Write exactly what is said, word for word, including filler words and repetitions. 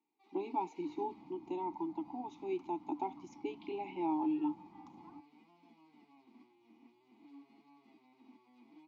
Rõivas ei suutnud erakonda koos hoida, ta tahtis kõigile hea olla.